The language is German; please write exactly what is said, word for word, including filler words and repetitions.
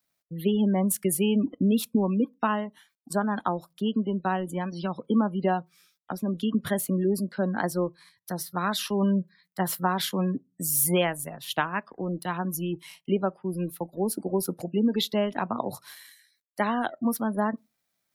Vehemenz gesehen, nicht nur mit Ball, sondern auch gegen den Ball. Sie haben sich auch immer wieder aus einem Gegenpressing lösen können. Also das war schon, das war schon sehr, sehr stark. Und da haben sie Leverkusen vor große, große Probleme gestellt. Aber auch da muss man sagen,